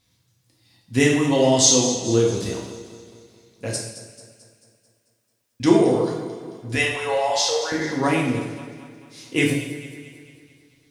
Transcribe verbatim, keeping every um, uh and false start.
then we will also live with him. That's endure, then we will also reign with him. If